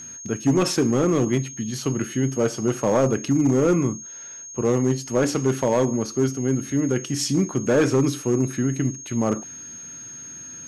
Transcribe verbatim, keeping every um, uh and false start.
daqui uma semana alguém te pedir sobre o filme, tu vai saber falar. Daqui um ano, provavelmente tu vai saber falar algumas coisas também do filme. Daqui cinco, dez anos, se for um filme que te marcou.